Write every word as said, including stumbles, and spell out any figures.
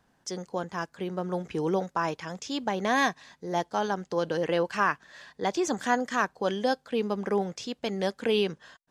จึงควรทาครีมบำรุงผิวลงไปทั้งที่ใบหน้าและก็ลำตัวโดยเร็วค่ะและที่สำคัญค่ะควรเลือกครีมบำรุงที่เป็นเนื้อครีม